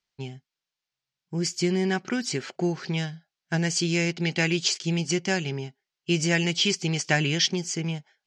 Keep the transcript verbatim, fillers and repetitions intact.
У стены напротив кухня. Она сияет металлическими деталями, идеально чистыми столешницами,